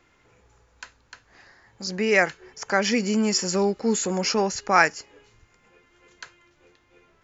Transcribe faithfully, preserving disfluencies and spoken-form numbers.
сбер скажи дениса за укусом ушел спать